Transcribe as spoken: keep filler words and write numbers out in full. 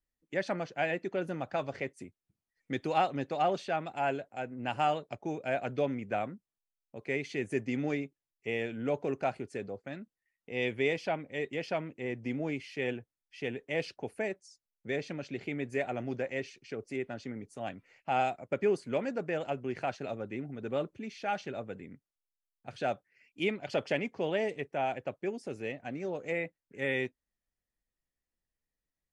יש שם, הייתי קורא לזה מכה וחצי, מתואר, מתואר שם על נהר אדום מדם, אוקיי? שזה דימוי לא כל כך יוצא דופן, ויש שם, יש שם דימוי של, של אש קופץ, ויש שמשליכים את זה על עמוד האש שהוציא את האנשים ממצרים. הפפירוס לא מדבר על בריחה של עבדים, הוא מדבר על פלישה של עבדים. עכשיו, אם, עכשיו כשאני קורא את, ה, את הפפירוס הזה, אני רואה